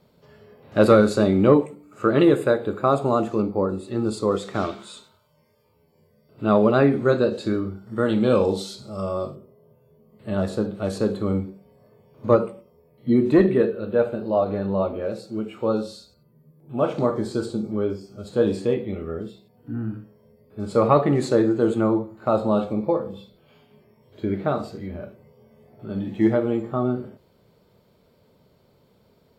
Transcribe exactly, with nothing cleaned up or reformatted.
As I was saying, note for any effect of cosmological importance in the source counts. Now, when I read that to Bernie Mills, uh, and I said, I said to him, but you did get a definite log n log s, which was much more consistent with a steady state universe. Mm. And so how can you say that there's no cosmological importance to the counts that you have? And do you have any comment?